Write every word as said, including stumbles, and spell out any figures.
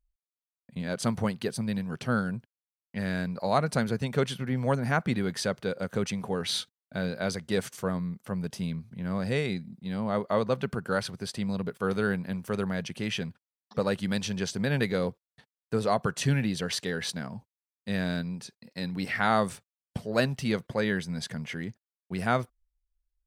you know, at some point get something in return. And a lot of times I think coaches would be more than happy to accept a, a coaching course as, as a gift from from the team. You know, hey, you know, I, I would love to progress with this team a little bit further and, and further my education. But like you mentioned just a minute ago, those opportunities are scarce now. And and we have plenty of players in this country. We have